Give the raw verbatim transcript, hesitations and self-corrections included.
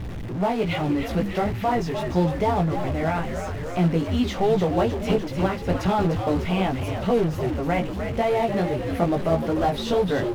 Riot helmets with dark visors pulled down over their eyes, and they each hold a white-tipped black baton with both hands, posed at the ready, diagonally from above the left shoulder.